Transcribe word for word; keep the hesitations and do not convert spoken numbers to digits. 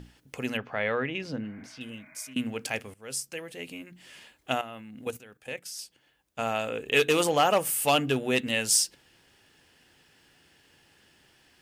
putting their priorities and seeing, seeing what type of risks they were taking um, with their picks. Uh, it, it was a lot of fun to witness